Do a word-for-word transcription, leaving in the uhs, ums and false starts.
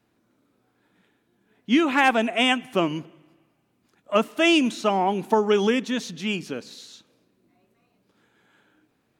You have an anthem, a theme song for religious Jesus.